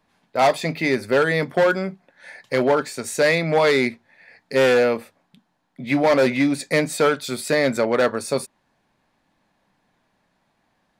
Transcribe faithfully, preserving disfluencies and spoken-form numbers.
The option key is very important. It works the same way if you want to use inserts or sends or whatever. So